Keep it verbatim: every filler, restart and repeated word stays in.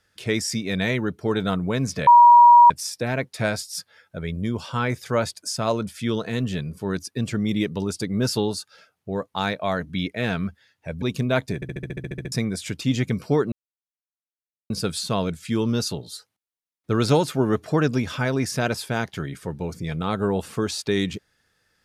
K C N A reported on Wednesday that static tests of a new high-thrust solid-fuel engine for its intermediate ballistic missiles, or I R B M, have been conducted, saying the strategic importance of solid-fuel missiles. The results were reportedly highly satisfactory for both the inaugural first stage